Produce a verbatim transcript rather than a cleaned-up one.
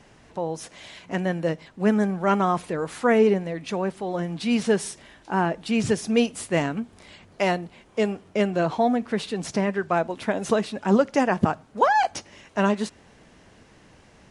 And then the women run off. They're afraid and they're joyful. And Jesus, uh, Jesus meets them. And in in the Holman Christian Standard Bible translation, I looked at it, I thought, what? And I just